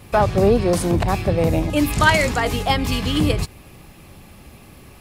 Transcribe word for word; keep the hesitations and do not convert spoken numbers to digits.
Outrageous and captivating. Inspired by the M T V hit